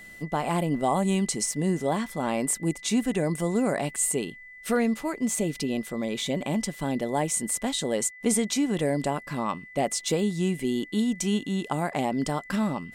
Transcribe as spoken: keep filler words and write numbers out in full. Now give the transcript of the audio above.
by adding volume to smooth laugh lines with Juvederm Volure X C. For important safety information and to find a licensed specialist, visit Juvederm dot com. That's J U V E D E R M dot com.